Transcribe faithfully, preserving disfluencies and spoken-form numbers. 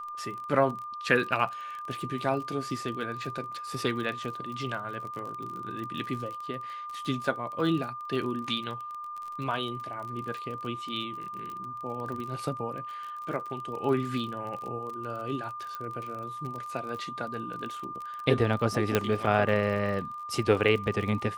Sì, però c'è, allora, perché più che altro si segue la ricetta, cioè, se segui la ricetta originale, proprio le, le più vecchie, si utilizzava o il latte o il vino, mai entrambi perché poi si un po' rovina il sapore, però appunto o il vino o il, il latte serve per smorzare l'acidità del, del sugo. Ed è una cosa che si dotrebbe fare, si dovrebbe teoricamente